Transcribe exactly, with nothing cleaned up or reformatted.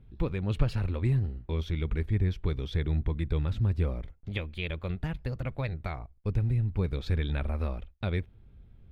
Podemos pasarlo bien. O si lo prefieres, puedo ser un poquito más mayor. Yo quiero contarte otro cuento. O también puedo ser el narrador. A veces...